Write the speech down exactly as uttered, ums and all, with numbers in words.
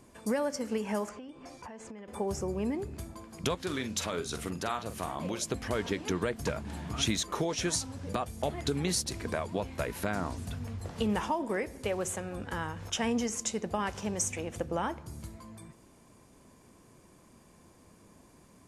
Relatively healthy postmenopausal women. Doctor Lynn Tozer from Data Farm was the project director. She's cautious but optimistic about what they found. In the whole group, there were some uh, changes to the biochemistry of the blood.